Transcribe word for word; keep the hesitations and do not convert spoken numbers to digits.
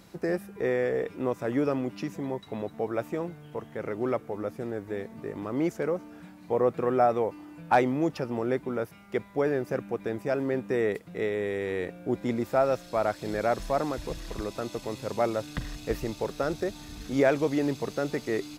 Eh, nos ayuda muchísimo como población porque regula poblaciones de, de mamíferos. Por otro lado, hay muchas moléculas que pueden ser potencialmente eh, utilizadas para generar fármacos, por lo tanto conservarlas es importante. Y algo bien importante que